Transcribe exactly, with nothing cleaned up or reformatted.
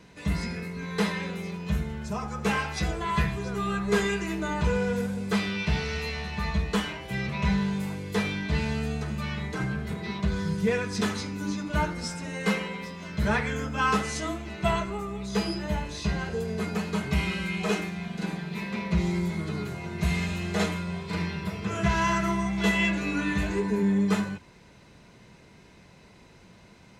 Talk about your life is what really matters. Get attention cause you block the stairs, bragging about some bottles you have shattered. But I don't mean to really live.